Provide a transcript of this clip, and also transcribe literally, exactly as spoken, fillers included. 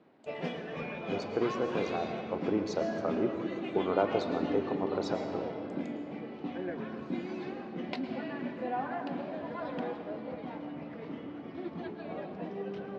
Després de casat, el príncep Felip Honorat es manté com a preceptor.